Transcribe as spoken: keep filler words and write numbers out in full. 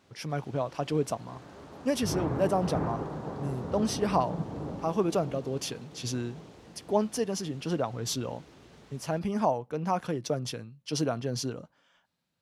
去买股票，它就会涨吗？因为其实我们在这样讲嘛，你东西好，它会不会赚比较多钱？其实光这件事情就是两回事哦。你产品好，跟它可以赚钱就是两件事了。